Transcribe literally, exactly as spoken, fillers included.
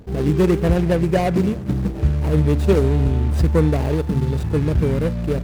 Ma l'idea dei canali navigabili ha invece un secondario, quindi uno spalmatore che